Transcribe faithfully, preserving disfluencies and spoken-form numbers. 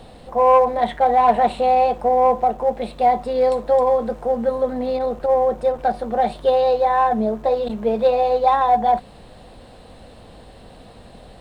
Kolniška veža šeiku, par Kupiškę tiltu, du kubilų miltų, tiltas subraškėja, miltai išbyrėja, bet